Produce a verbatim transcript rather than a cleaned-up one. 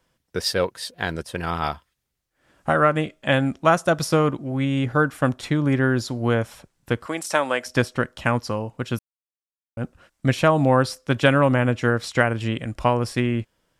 the Silks and the Tunaha. All right, Rodney. And last episode, we heard from two leaders with the Queenstown Lakes District Council, which is Michelle Morse, the General Manager of Strategy and Policy,